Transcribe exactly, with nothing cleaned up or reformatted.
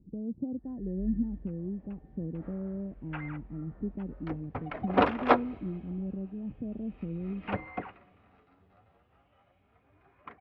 de cerca. Ledesma se dedica sobre todo a, al azúcar y a la producción de petróleo, y en cambio Roque Acerro se dedica